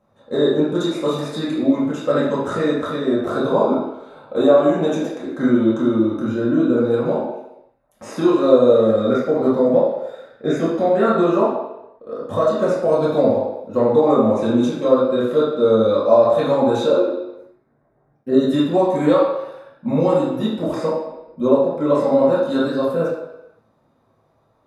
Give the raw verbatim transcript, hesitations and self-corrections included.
Et une petite statistique ou une petite anecdote très, très, très drôle. Il y a eu une étude que, que, que j'ai lue dernièrement sur euh, les sports de combat et sur combien de gens euh, pratiquent un sport de combat. Genre dans le monde. C'est une étude qui a été faite euh, à très grande échelle. Et dis-toi qu'il y a moins de dix pour cent de la population mondiale qui a déjà fait